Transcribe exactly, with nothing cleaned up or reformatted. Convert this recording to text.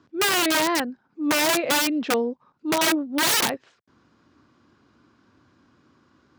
Marianne, my angel, my wife!